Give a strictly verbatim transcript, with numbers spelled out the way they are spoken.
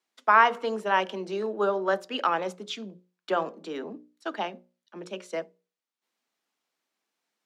five things that I can do. Well, let's be honest, that you don't do. It's okay. I'm going to take a sip.